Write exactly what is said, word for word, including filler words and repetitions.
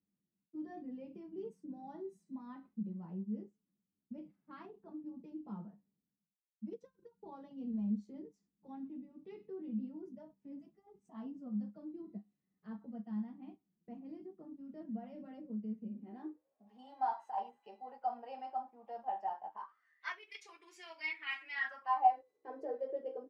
to the relatively small smart devices with high computing power. Which of the following inventions contributed to reduce the physical size of the computer? आपको बताना है पहले जो computer बड़े बड़े होते थे, है ना, भी मार्क साइज के, पूरे कमरे में कंप्यूटर भर जाता था। अभी तो छोटू से हो गए, हाथ में आ जाता है, हम चलते फिरते